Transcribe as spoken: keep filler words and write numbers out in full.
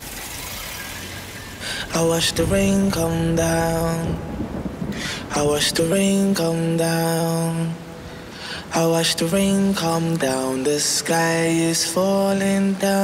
I watch the rain come down. I watch the rain come down. I watch the rain come down. The sky is falling down.